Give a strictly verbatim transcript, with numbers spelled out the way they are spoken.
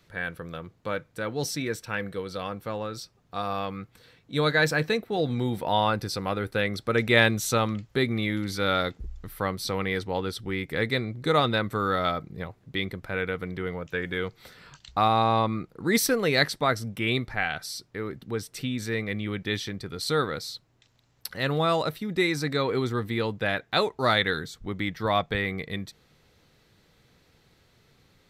Japan from them. But uh, we'll see as time goes on, fellas. Um, you know what, guys? I think we'll move on to some other things. But again, some big news uh, from Sony as well this week. Again, good on them for uh, you know, being competitive and doing what they do. Um, recently, Xbox Game Pass it was teasing a new addition to the service. And well, a few days ago, it was revealed that Outriders would be dropping into